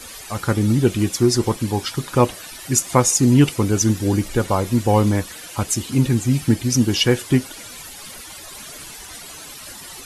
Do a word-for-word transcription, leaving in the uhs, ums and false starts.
Akademie der Diözese Rottenburg-Stuttgart ist fasziniert von der Symbolik der beiden Bäume, hat sich intensiv mit diesen beschäftigt